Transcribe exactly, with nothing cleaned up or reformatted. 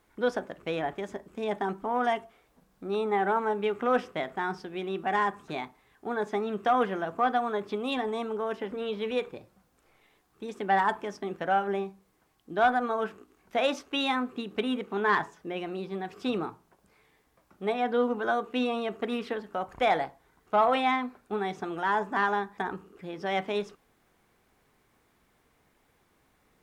dus a trofeia, tie tam poleg, njena Roma bil klošter, tam so bili baratje. Ona se njim tožila, kot da ona činila, ne mogoče z njih živeti. Tiste baratke so jim pravili, da bomo vse spijem, ti pridi po nas, me ga mi že navčimo. Ne je dolgo bilo pijen, je prišel koktele. Pol je, ona je sem glas dala, tam, ki je Zoja Fejs.